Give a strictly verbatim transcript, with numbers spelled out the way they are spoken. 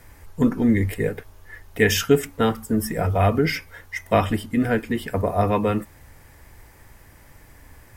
Und umgekehrt: Der Schrift nach sind sie arabisch, sprachlich-inhaltlich aber Arabern